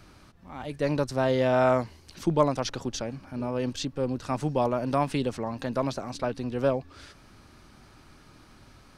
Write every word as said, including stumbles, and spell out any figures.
Nou, ik denk dat wij uh, voetballend hartstikke goed zijn. En dat we in principe moeten gaan voetballen en dan via de flank. En dan is de aansluiting er wel.